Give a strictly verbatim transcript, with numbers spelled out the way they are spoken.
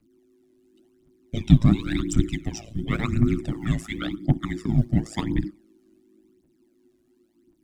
Un total de ocho equipos jugaron en el torneo final organizado por Zambia.